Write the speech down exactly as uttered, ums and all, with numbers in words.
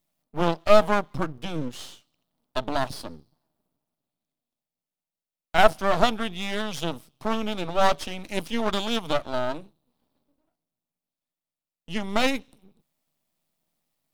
will ever produce a blossom. After a hundred years of pruning and watching, if you were to live that long, you may